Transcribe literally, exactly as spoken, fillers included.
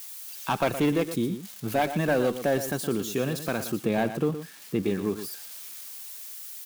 A partir de aquí, Wagner adopta estas soluciones para su teatro de Bayreuth.